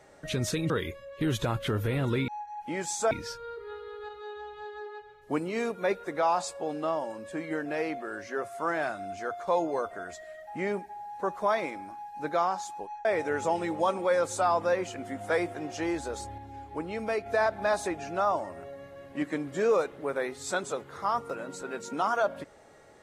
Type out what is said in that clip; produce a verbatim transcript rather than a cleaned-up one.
in Saint Mary. Here's Doctor Van Lee. You say, when you make the gospel known to your neighbors, your friends, your co-workers, you proclaim the gospel. Hey, there's only one way of salvation through faith in Jesus. When you make that message known, you can do it with a sense of confidence that it's not up to you.